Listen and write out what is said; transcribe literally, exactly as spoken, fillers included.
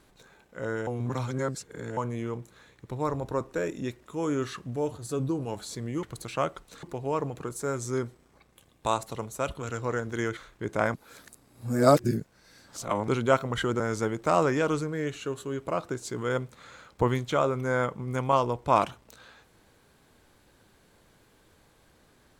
Моргання іронію. І поговоримо про те, якою ж Бог задумав сім'ю Пастушак. Поговоримо про це з пастором церкви Григорієм Андрійовичем. Вітаємо. Дякую. Дуже дякуємо, що ви завітали. Я розумію, що в своїй практиці ви повінчали не, немало пар.